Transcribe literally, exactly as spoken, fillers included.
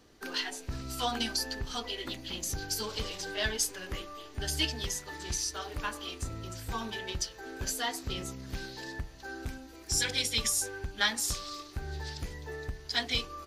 has four nails to hold it in place, so it is very sturdy. The thickness of this storage basket is four millimeters. The size is thirty-six length, twenty